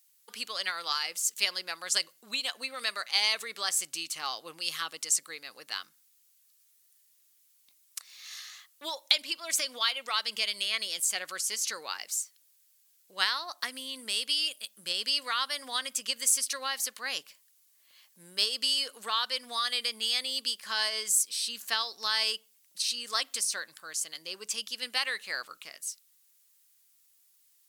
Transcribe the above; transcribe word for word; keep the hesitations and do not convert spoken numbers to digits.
people in our lives, family members, like we know, we remember every blessed detail when we have a disagreement with them. Well, and people are saying, why did Robin get a nanny instead of her sister wives? Well, I mean, maybe maybe Robin wanted to give the sister wives a break. Maybe Robin wanted a nanny because she felt like she liked a certain person and they would take even better care of her kids.